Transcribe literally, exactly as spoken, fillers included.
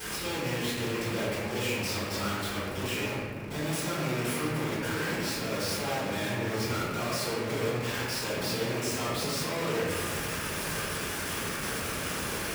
It's not managed to get into that condition sometimes when pushing, and it's not even frequent occurrence that a slab man who is not thought so good steps in and stops the solder.